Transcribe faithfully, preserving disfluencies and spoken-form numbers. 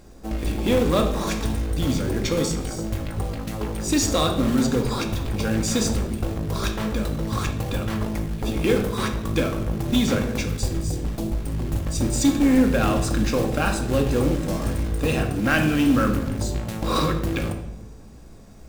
Here, love these are your choices. Systolic numbers go during systole. If you hear these are your choices. Since superior valves control fast blood going far, they have manually murmurs.